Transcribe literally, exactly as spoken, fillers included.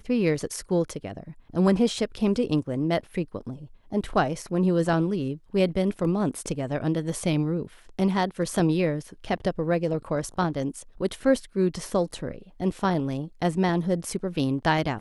three years at school together, and when his ship came to England, met frequently, and twice, when he was on leave, we had been for months together under the same roof, and had for some years kept up a regular correspondence, which first grew desultory, and finally, as manhood supervened, died out.